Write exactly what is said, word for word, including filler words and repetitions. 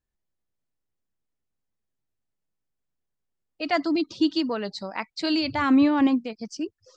এটা তুমি ঠিকই বলেছো, অ্যাকচুয়ালি এটা আমিও অনেক দেখেছি।